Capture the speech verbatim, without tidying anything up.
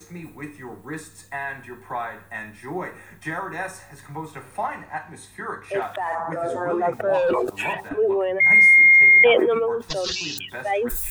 me with your wrists and your pride and joy. Jared S. has composed a fine atmospheric shot with his William Walker. I love that look. Nicely taken. Specifically the best wrist